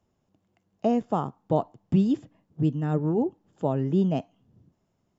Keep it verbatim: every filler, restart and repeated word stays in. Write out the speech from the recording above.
Effa bought Beef Vindaloo for Lynette